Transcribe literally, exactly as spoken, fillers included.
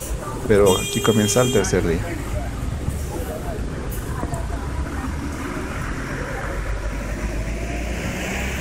Pero aquí comienza el tercer día.